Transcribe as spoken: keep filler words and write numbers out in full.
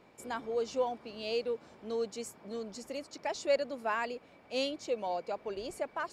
Na rua João Pinheiro, no, no distrito de Cachoeira do Vale, em Timóteo. A polícia passou